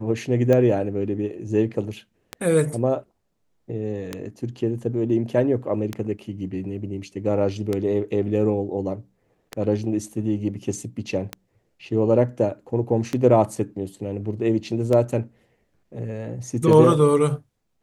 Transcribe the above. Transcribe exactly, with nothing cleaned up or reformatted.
hoşuna gider yani, böyle bir zevk alır. Evet. Ama e, Türkiye'de tabii öyle imkan yok. Amerika'daki gibi ne bileyim işte garajlı böyle ev, evleri ol- olan, garajında istediği gibi kesip biçen şey olarak da konu komşuyu da rahatsız etmiyorsun. Hani burada ev içinde zaten e, Doğru sitede doğru.